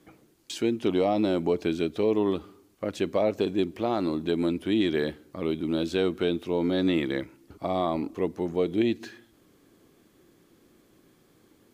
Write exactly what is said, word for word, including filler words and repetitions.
Sfântul Ioan Botezătorul face parte din planul de mântuire al lui Dumnezeu pentru omenire. A propovăduit